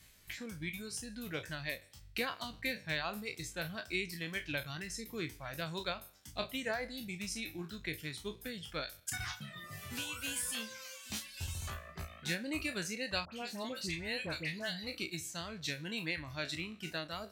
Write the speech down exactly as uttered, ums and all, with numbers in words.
Sexual video से दूर रखना है। क्या आपके ख्याल में इस तरह एज लिमिट लगाने से कोई फायदा होगा? अपनी राय दें बीबीसी उर्दू के फेसबुक पेज पर। बीबीसी जर्मनी के वजीर दाखिला थॉमस मेयर का कहना है कि इस साल जर्मनी में महाजरीन की तादाद